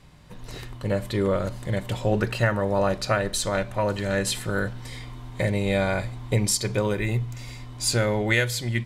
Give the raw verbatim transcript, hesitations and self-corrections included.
Gonna have to uh, gonna have to hold the camera while I type, so I apologize for any uh, instability. So we have some